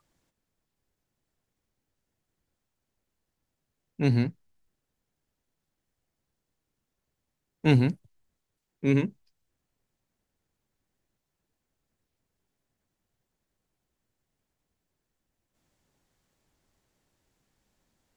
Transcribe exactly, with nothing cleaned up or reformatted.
Uhum, uhum, uhum.